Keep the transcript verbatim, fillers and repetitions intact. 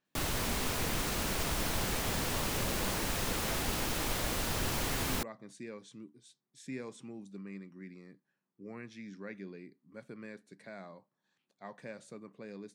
Sheetrock and C L, C L Smooth's the main ingredient. Warren G's Regulate, Method Man's Tikal, Outkast Southern Playlist